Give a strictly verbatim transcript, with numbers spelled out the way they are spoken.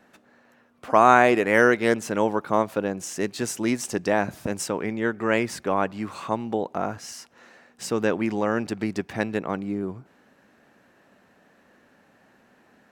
Pride and arrogance and overconfidence, it just leads to death. And so in your grace, God, you humble us so that we learn to be dependent on you.